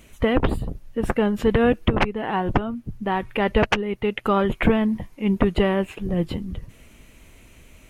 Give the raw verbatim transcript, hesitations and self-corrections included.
"Steps" is considered to be the album that catapulted Coltrane into jazz legend.